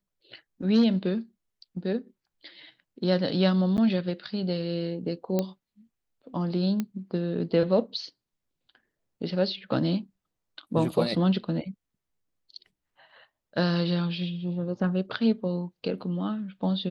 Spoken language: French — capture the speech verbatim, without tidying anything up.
Oui, un peu, un peu. Il y a, il y a un moment, j'avais pris des, des cours en ligne de DevOps. Je sais pas si tu connais. Bon, Je connais. forcément, tu connais. Euh, j'ai- je, je les avais pris pour quelques mois, je pense,